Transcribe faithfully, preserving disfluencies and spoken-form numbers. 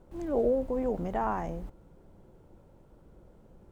ไม่รู้กูอยู่ไม่ได้